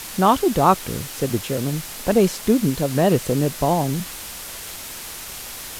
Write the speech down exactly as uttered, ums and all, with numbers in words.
"Not a doctor," said the German, "but a student of medicine at Bonn."